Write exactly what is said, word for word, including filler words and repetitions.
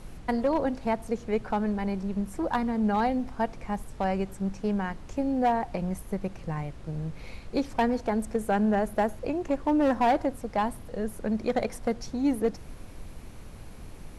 Hallo und herzlich willkommen, meine Lieben, zu einer neuen Podcast-Folge zum Thema Kinderängste begleiten. Ich freue mich ganz besonders, dass Inke Hummel heute zu Gast ist und ihre Expertise